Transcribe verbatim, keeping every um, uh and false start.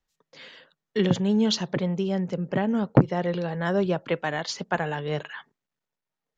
Los niños aprendían temprano a cuidar el ganado y a prepararse para la guerra.